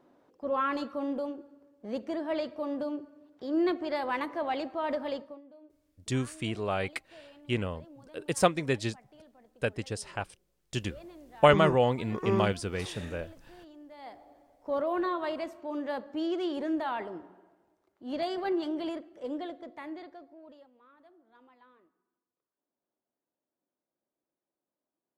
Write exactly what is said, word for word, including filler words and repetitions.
குர்ஆனை கொண்டும் திக்ருகளை கொண்டும் இன்ன பிற வணக்க வழிபாடுகளை கொண்டும் do feel like, you know, it's something that just that they just have to do. Or am I wrong in, in my observation there? இந்த கொரோனா வைரஸ் போன்ற பீதி இருந்தாலும் இறைவன் எங்களுக்கு எங்களுக்கு தந்திருக்கக்கூடிய